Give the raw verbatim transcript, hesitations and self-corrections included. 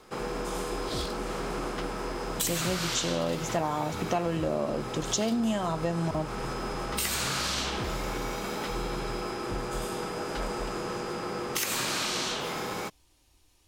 Deci medici există la Spitalul Turceni, avem